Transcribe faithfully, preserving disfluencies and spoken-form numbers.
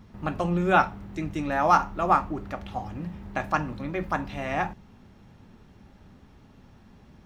มันต้องเลือกจริงๆแล้วอะระหว่างอุดกับถอนแต่ฟันหนูตรงนี้เป็นฟันแท้